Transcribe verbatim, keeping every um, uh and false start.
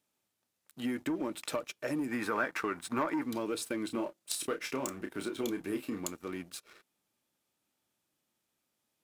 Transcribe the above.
you don't want to touch any of these electrodes, not even while this thing's not switched on, because it's only breaking one of the leads.